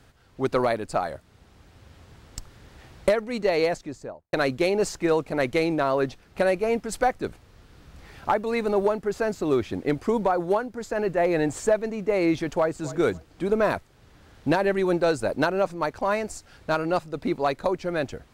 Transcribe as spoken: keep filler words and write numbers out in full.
with the right attire. Every day ask yourself, can I gain a skill? Can I gain knowledge? Can I gain perspective? I believe in the one percent solution. Improve by one percent a day, and in seventy days you're twice as good. Do the math. Not everyone does that. Not enough of my clients, not enough of the people I coach or mentor.